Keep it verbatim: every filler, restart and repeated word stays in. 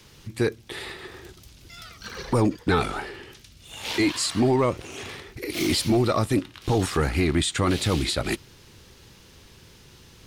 That... Well, no. It's more... Uh, it's more that I think Porphyra here is trying to tell me something.